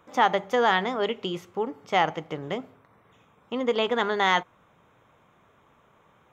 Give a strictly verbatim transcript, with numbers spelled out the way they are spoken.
ചതച്ചതാണ് ഒരു ടീസ്പൂൺ ചേർത്തിട്ടുണ്ട്. ഇനി ഇതിലേക്ക് നമ്മൾ നേരത്തെ